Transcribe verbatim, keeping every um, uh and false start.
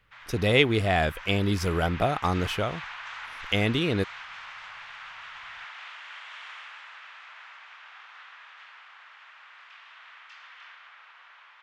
Today we have Andy Zaremba on the show. Andy, and it